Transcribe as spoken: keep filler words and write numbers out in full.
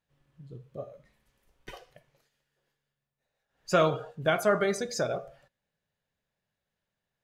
There's a bug. Okay. So that's our basic setup.